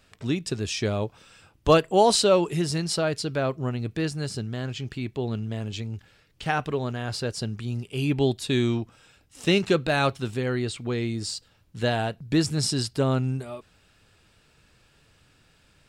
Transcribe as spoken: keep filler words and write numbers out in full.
lead to this show, but also his insights about running a business and managing people and managing capital and assets and being able to think about the various ways that business is done. Uh,